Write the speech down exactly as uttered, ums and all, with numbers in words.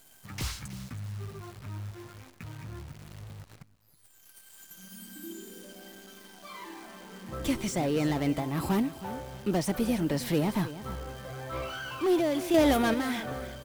¿Qué haces ahí en la ventana, Juan? Vas a pillar un resfriado. Miro el cielo, mamá.